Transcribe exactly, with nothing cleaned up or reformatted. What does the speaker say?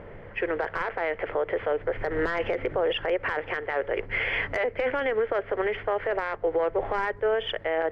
جنوب غرب و ارتفاعات سازبسته مرکزی بارش‌های پراکنده رو داریم. تهران امروز آسمانش صافه و غبار خواهد داشت.